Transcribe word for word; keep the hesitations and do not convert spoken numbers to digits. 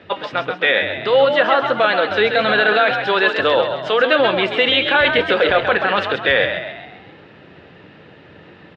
アップしなくて、同時発売の追加のメダルが必要ですけど、それでもミステリー解決はやっぱり楽しくて、